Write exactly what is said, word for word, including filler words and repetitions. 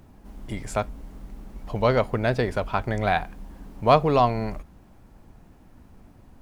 อีกสักผมว่ากับคุณน่าจะอีกสักพักนึงแหละผมว่าคุณลอง